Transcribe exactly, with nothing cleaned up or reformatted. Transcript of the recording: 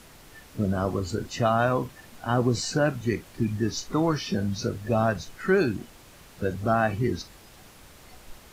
When I was a child, I was subject to distortions of God's truth, but by His